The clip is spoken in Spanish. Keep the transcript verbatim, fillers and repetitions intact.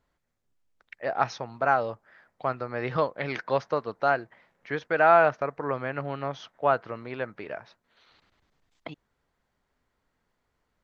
eh, asombrado cuando me dijo el costo total. Yo esperaba gastar por lo menos unos cuatro mil empiras.